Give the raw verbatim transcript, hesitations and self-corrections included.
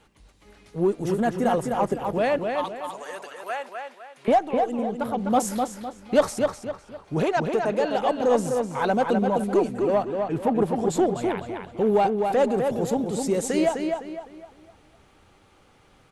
وشفناها كتير على صفحات الاخوان يدعو ان منتخب مصر يخسر يخسر وهنا بتتجلى ابرز علامات المنافقين اللي هو الفجر في الخصومه. يعني هو فاجر في خصومته السياسيه